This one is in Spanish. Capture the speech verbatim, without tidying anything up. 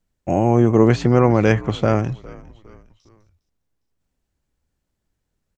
Oh, yo creo que sí me lo merezco, ¿sabes?